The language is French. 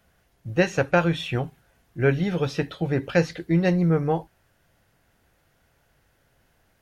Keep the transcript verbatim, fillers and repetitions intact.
Dès sa parution, le livre s'est trouvé presque unanimement